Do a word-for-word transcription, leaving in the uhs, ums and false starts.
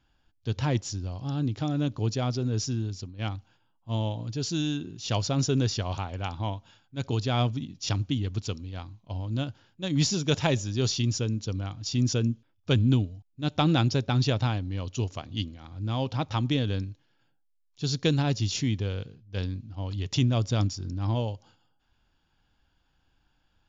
的太子哦啊，你看看那国家真的是怎么样哦，就是小三生的小孩啦哈、哦，那国家想必也不怎么样哦，那那于是这个太子就心生怎么样，心生愤怒，那当然在当下他也没有做反应啊，然后他旁边的人就是跟他一起去的人哦，也听到这样子，然后